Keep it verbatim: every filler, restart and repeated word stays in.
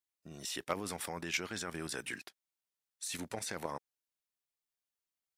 N'initiez pas vos enfants à des jeux réservés aux adultes. Si vous pensez avoir un